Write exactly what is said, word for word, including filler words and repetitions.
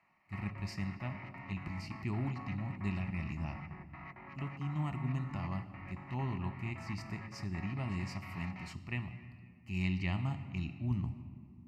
que representa el principio último de la realidad. Plotino argumentaba que todo lo que existe se deriva de esa fuente suprema, que él llama el Uno.